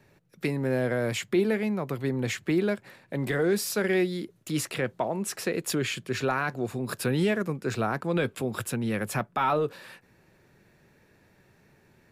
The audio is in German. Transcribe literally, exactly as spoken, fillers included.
bei einer Spielerin oder bei einem Spieler eine grössere Diskrepanz gesehen zwischen den Schlägen, die funktionieren, und den Schlägen, die nicht funktionieren. Es hat Ball